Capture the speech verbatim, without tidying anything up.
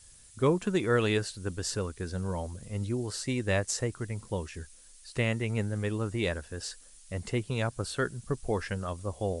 Go to the earliest of the basilicas in Rome, and you will see that sacred enclosure, standing in the middle of the edifice, and taking up a certain proportion of the whole.